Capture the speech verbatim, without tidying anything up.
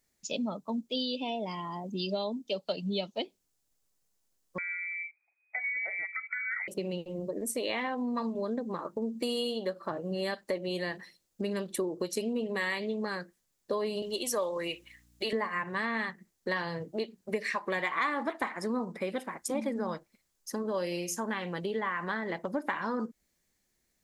sẽ mở công ty hay là gì không, kiểu khởi nghiệp ấy? Thì mình vẫn sẽ mong muốn được mở công ty, được khởi nghiệp, tại vì là mình làm chủ của chính mình mà. Nhưng mà tôi nghĩ rồi, đi làm á là đi, việc học là đã vất vả đúng không, thấy vất vả chết lên rồi, xong rồi sau này mà đi làm á lại còn vất vả hơn.